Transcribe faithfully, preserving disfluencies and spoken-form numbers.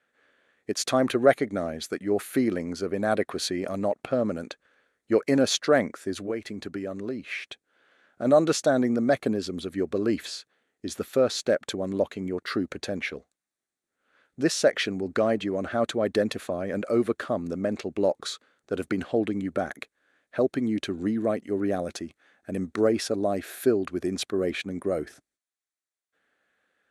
It's time to recognize that your feelings of inadequacy are not permanent. Your inner strength is waiting to be unleashed. And understanding the mechanisms of your beliefs is the first step to unlocking your true potential. This section will guide you on how to identify and overcome the mental blocks that have been holding you back, helping you to rewrite your reality and embrace a life filled with inspiration and growth.